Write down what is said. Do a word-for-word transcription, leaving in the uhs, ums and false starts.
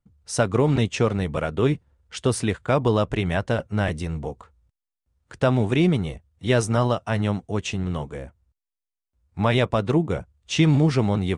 с огромной черной бородой, что слегка была примята на один бок. К тому времени я знала о нем очень многое. Моя подруга, чьим мужем он являлся,